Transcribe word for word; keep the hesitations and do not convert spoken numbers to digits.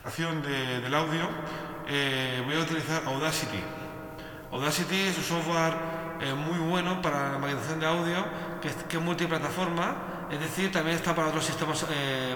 De, del audio, eh, voy a utilizar Audacity. Audacity es un software eh, muy bueno para la maquetación de audio, que es, que es multiplataforma, es decir, también está para otros sistemas eh,